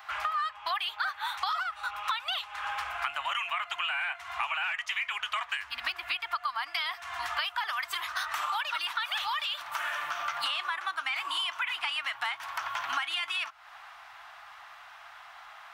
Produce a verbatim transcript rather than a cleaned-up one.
போடி. அண்ணி, அந்த வருண் வரதுக்குள்ள அவளை அடிச்சு வீட்டை விட்டு துரத்து. இனிமே இந்த வீட்டு பக்கம் வந்து கை கால உடைச்சிருவேன். போடி வெளியே. அண்ணி போடி. ஏன் மருமக மேல நீ எப்படி கைய வைப்ப? மரியாதையே